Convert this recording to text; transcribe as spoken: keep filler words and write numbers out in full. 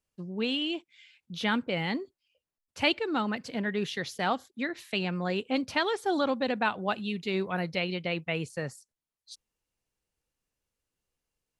we jump in, take a moment to introduce yourself, your family, and tell us a little bit about what you do on a day-to-day basis.